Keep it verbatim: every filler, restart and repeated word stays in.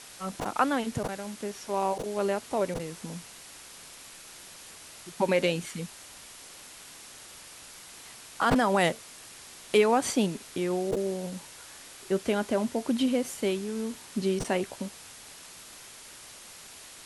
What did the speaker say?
Ah, tá. Ah, não, então era um pessoal aleatório mesmo. O palmeirense. Ah, não, é. Eu, assim, eu. Eu tenho até um pouco de receio de sair com